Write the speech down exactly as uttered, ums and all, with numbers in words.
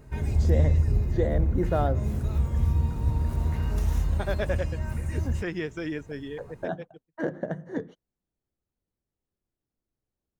चैन चैन की सांस। सही है, सही है, सही है।